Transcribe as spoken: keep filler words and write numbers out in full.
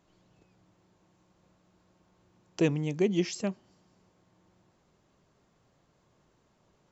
ты мне годишься